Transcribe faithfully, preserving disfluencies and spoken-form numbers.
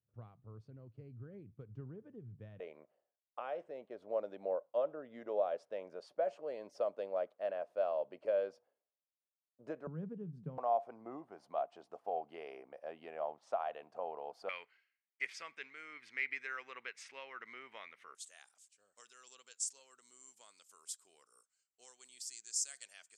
prop person, okay, great. But derivative betting, I think, is one of the more underutilized things, especially in something like N F L, because the derivatives don't often move as much as the full game, uh, you know, side and total. So if something moves, maybe they're a little bit slower to move on the first half. Sure. Or they're a little bit slower to move on the first quarter. Or when you see the second half,